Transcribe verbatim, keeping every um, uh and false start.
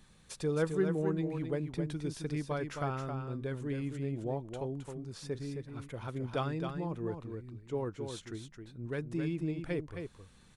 Still every morning he went into the city by tram, and every evening walked home from the city after having dined moderately in George's Street and read the evening paper.